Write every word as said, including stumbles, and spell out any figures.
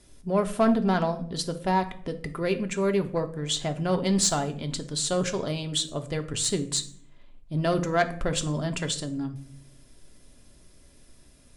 More fundamental is the fact that the great majority of workers have no insight into the social aims of their pursuits and no direct personal interest in them.